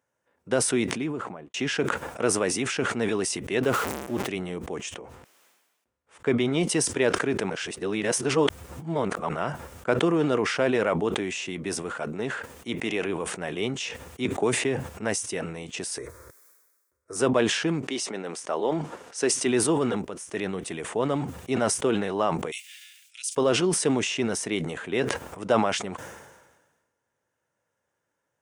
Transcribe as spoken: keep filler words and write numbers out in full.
до суетливых мальчишек, развозивших на велосипедах утреннюю почту. В кабинете с приоткрытым Монкмана, которую нарушали работающие без выходных и перерывов на ленч и кофе настенные часы. За большим письменным столом со стилизованным под старину телефоном и настольной лампой расположился мужчина средних лет в домашнем